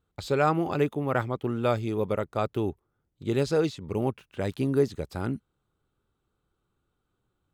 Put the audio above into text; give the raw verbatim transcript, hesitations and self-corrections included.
السلام علیکم ورحمۃ اللہ وبرکاتہ ییٚلہِ ہسا أسۍ برونٛٹھ ٹریکنگ ٲسۍ گژھان۔